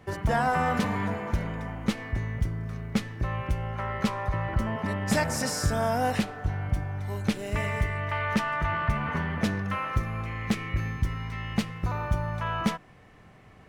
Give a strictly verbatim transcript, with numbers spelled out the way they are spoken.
Down the Texas sun, oh yeah.